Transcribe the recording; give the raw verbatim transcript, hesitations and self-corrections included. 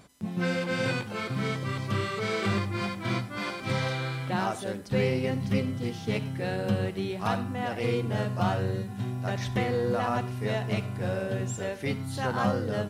Da zijn tweeëntwintig jekken die han maar ene bal. Dat spellen had voor ekken, ze fietsen alle